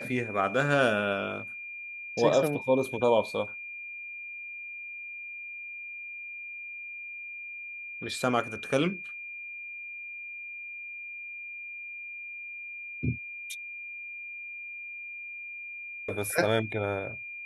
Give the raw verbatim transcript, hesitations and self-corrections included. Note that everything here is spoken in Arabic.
فيها بعدها وقفت سيمسونج. خالص متابعة بصراحة. مش سامعك انت بتتكلم. بس تمام كده.